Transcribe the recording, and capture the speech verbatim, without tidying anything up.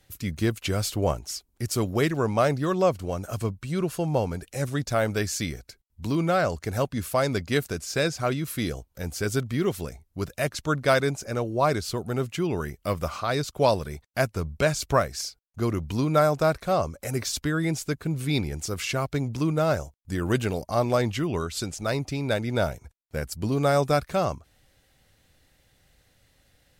If you give just once, it's a way to remind your loved one of a beautiful moment every time they see it. Blue Nile can help you find the gift that says how you feel and says it beautifully, with expert guidance and a wide assortment of jewelry of the highest quality at the best price. Go to Blue Nile dot com and experience the convenience of shopping Blue Nile, the original online jeweler since nineteen ninety-nine. That's Blue Nile dot com.